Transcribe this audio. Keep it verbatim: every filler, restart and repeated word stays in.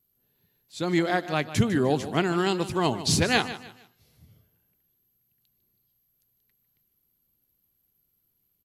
Some of you act like two-year-olds running around the throne. Sit down.